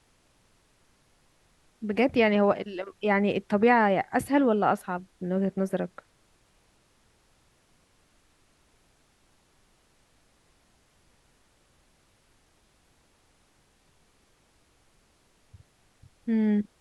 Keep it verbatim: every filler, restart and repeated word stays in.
بجد؟ يعني هو ال... يعني الطبيعة اسهل ولا اصعب من وجهة نظرك؟